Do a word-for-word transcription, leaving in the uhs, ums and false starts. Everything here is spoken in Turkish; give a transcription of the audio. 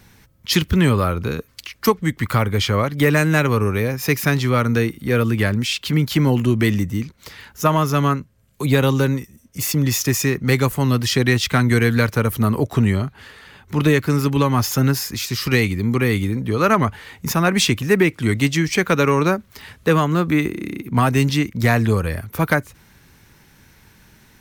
çırpınıyorlardı. Çok büyük bir kargaşa var. Gelenler var oraya. seksen civarında yaralı gelmiş. Kimin kim olduğu belli değil. Zaman zaman o yaralıların isim listesi megafonla dışarıya çıkan görevliler tarafından okunuyor. Burada yakınınızı bulamazsanız işte şuraya gidin, buraya gidin diyorlar ama insanlar bir şekilde bekliyor. Gece üçe kadar orada devamlı bir madenci geldi oraya. Fakat